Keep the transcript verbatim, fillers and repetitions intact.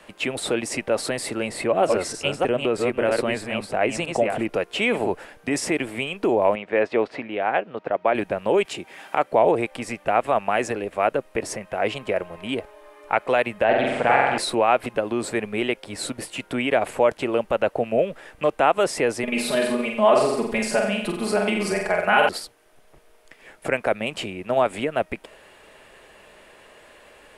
que tinham solicitações silenciosas, entrando as vibrações mentais em conflito ativo, desservindo, ao invés de auxiliar no trabalho da noite, a qual requisitava a mais elevada percentagem de harmonia. A claridade fraca e suave da luz vermelha que substituíra a forte lâmpada comum, notava-se as emissões luminosas do pensamento dos amigos encarnados. Francamente, não havia na pequena